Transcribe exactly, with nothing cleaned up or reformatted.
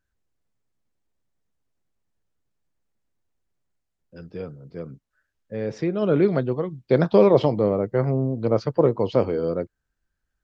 Entiendo, entiendo. Eh, sí, no, Nelly, yo creo que tienes toda la razón, de verdad que es un, gracias por el consejo, y de verdad